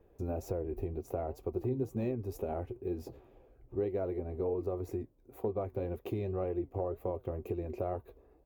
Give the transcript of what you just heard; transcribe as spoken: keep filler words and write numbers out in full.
necessarily the team that starts, but the team that's named to start is Ray Galligan in goals. Obviously, full back line of Cian Riley, Pádraig Faulkner and Killian Clark.